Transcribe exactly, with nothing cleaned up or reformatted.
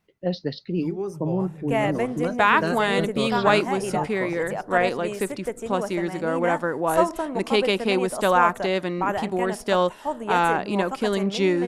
es descriu com un puny enorme. Back when being white was superior, right, like fifty plus years ago or whatever it was, and the K K K was still active and people were still, uh, you know, killing Jews.